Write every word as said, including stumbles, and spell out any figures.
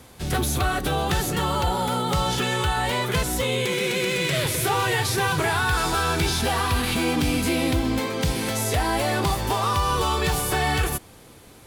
Там свято весно оживає в Росі. Сонячна брама, мій шлях і мій дім.